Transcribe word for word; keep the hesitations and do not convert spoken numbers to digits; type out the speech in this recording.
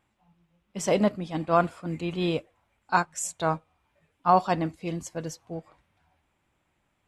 Es erinnert mich an Dorn von Lilly Axster, auch ein empfehlenswertes Buch.